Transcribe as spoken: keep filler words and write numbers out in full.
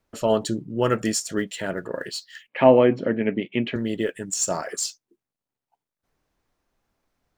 fall into one of these three categories. Colloids are going to be intermediate in size.